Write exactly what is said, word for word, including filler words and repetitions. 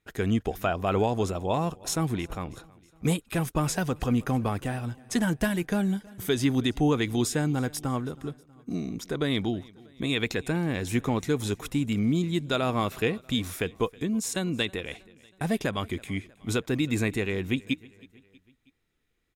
reconnu pour faire valoir vos avoirs sans vous les prendre. Mais quand vous pensez à votre premier compte bancaire, tu sais, dans le temps à l'école, là, vous faisiez vos dépôts avec vos scènes dans la petite enveloppe. Là. Hum, c'était bien beau. Mais avec le temps, ce vieux compte-là vous a coûté des milliers de dollars en frais, puis vous ne faites pas une scène d'intérêt. Avec la Banque Q, vous obtenez des intérêts élevés et